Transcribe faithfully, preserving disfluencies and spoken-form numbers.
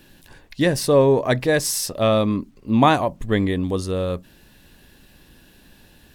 Yeah, so I guess um, my upbringing was a